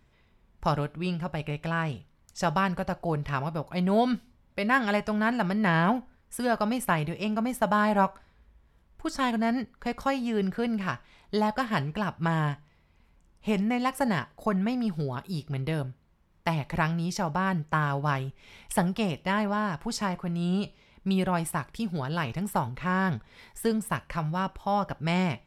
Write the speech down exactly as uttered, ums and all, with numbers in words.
พอรถวิ่งเข้าไปใกล้ๆชาวบ้านก็ตะโกนถามว่าแบบไอ้นุ่มไปนั่งอะไรตรงนั้นล่ะมันหนาวเสื้อก็ไม่ใส่เดี๋ยวเองก็ไม่สบายหรอกผู้ชายคนนั้นค่อยๆยืนขึ้นค่ะแล้วก็หันกลับมาเห็นในลักษณะคนไม่มีหัวอีกเหมือนเดิมแต่ครั้งนี้ชาวบ้านตาไวสังเกตได้ว่าผู้ชายคนนี้มีรอยสักที่หัวไหล่ทั้งสองข้างซึ่งสักคำว่าพ่อกับแม่